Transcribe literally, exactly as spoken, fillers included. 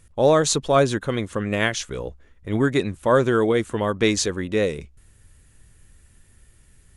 All our supplies are coming from Nashville, and we're getting farther away from our base every day.